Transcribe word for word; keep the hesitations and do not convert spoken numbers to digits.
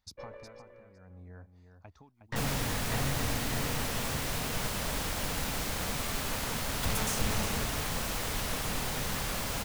This podcast earlier in the year, I told you.